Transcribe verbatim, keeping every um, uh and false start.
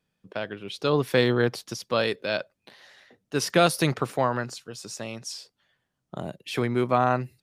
The Packers are still the favorites despite that disgusting performance versus the Saints. Uh, should we move on